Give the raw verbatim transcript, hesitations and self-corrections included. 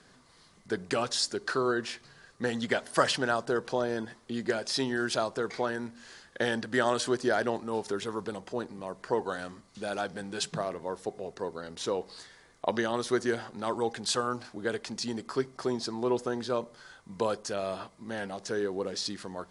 the guts, the courage. Man, you got freshmen out there playing. You got seniors out there playing. And to be honest with you, I don't know if there's ever been a point in our program that I've been this proud of our football program. So I'll be honest with you, I'm not real concerned. We got to continue to clean some little things up. But, uh, man, I'll tell you what I see from our